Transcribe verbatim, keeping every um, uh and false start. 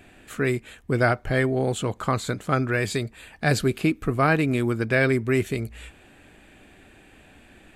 free without paywalls or constant fundraising, as we keep providing you with a daily briefing